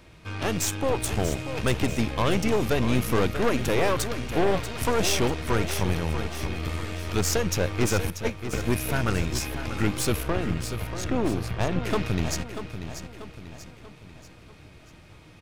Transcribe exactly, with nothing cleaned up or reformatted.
And Sports Hall make it the ideal venue for a great day out or for a short break from it all. The centre is a favourite with families, groups of friends, schools and companies.